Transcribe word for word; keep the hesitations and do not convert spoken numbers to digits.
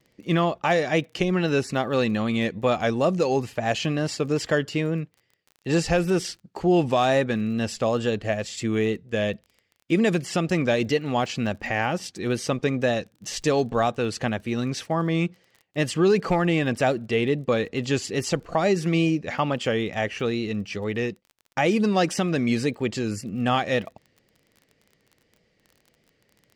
You know, I, I came into this not really knowing it, but I love the old-fashionedness of this cartoon. It just has this cool vibe and nostalgia attached to it that even if it's something that I didn't watch in the past, it was something that still brought those kind of feelings for me. And it's really corny and it's outdated, but it just, it surprised me how much I actually enjoyed it. I even like some of the music, which is not at